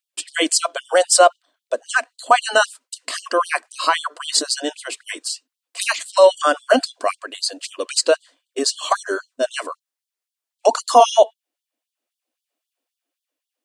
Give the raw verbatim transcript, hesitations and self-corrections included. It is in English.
interest rates up and rents up, but not quite enough to counteract the higher prices and interest rates. Cash flow on rental properties in Chula Vista is harder than ever. Book a call